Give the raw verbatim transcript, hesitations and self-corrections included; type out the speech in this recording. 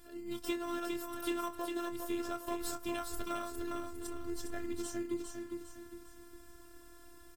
Mi chiedono la difesa, forza, tira, tira, tira, tira, tira, tira, tira, tira, tira, tira, tira, tira,